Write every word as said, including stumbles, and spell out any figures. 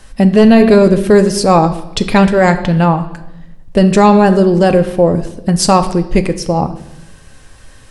and then I go the furthest off to counteract a knock, then draw my little letter forth and softly pick its lock.